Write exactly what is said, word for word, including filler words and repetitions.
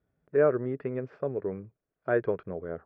They are meeting in some room. I don't know where.